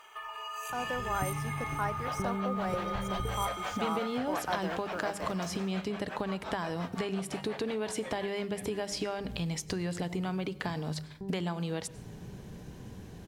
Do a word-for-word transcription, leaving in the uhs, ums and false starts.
Otherwise, you could hide yourself away in some coffee shop. Bienvenidos al podcast Conocimiento Interconectado del Instituto Universitario de Investigación en Estudios Latinoamericanos de la Universidad.